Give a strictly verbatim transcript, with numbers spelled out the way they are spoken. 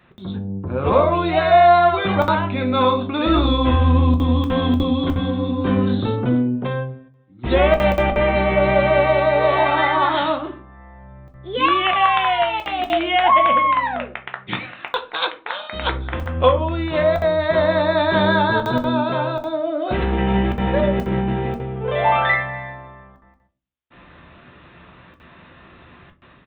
Oh yeah, we're rocking those blues. Yeah. Yeah. Yeah. Oh yeah.